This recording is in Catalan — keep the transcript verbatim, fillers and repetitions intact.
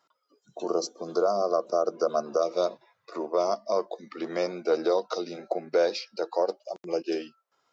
Correspondrà a la part demandada provar el compliment d'allò que li incumbeix d'acord amb la llei.